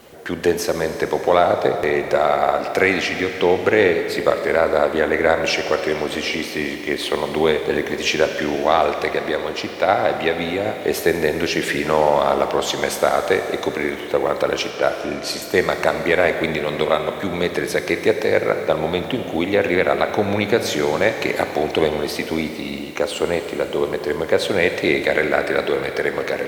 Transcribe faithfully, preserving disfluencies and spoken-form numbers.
più densamente popolate, e dal tredici di ottobre si partirà da Viale Gramsci e Quartiere Musicisti, che sono due delle criticità più alte che abbiamo in città, e via via estendendoci fino alla prossima estate e coprire tutta quanta la città. Il sistema cambierà e quindi non dovranno più mettere i sacchetti a terra dal momento in cui gli arriverà la comunicazione che appunto vengono istituiti i cassonetti laddove metteremo i cassonetti e i carrellati laddove metteremo i carrellati.